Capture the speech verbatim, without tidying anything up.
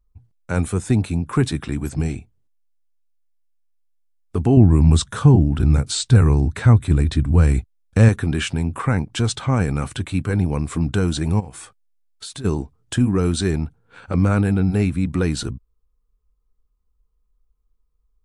and for thinking critically with me. The ballroom was cold in that sterile, calculated way, air conditioning cranked just high enough to keep anyone from dozing off. Still, two rows in, a man in a navy blazer